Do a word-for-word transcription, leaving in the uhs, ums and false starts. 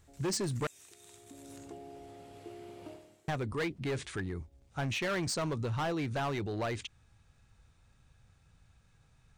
This is Brad. I have a great gift for you. I'm sharing some of the highly valuable life